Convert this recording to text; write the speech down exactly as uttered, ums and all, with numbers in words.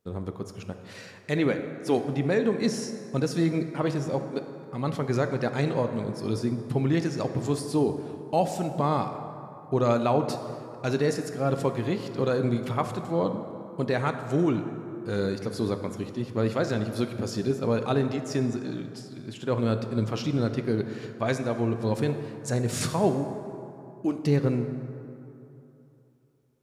Dann haben wir kurz geschnackt. Anyway, so, und die Meldung ist, und deswegen habe ich das auch mit, am Anfang gesagt mit der Einordnung und so, deswegen formuliere ich das auch bewusst so, offenbar oder laut, also der ist jetzt gerade vor Gericht oder irgendwie verhaftet worden und der hat wohl, äh, ich glaube, so sagt man es richtig, weil ich weiß ja nicht, ob es wirklich passiert ist, aber alle Indizien, es steht auch in einem verschiedenen Artikel, weisen da wohl darauf hin, seine Frau und deren